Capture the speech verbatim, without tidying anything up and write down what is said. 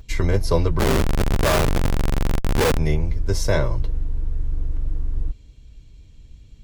instruments on the bridge deadening the sound.